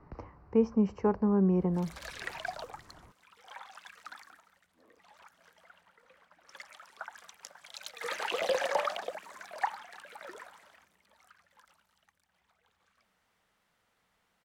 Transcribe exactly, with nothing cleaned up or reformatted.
песня из черного мерина.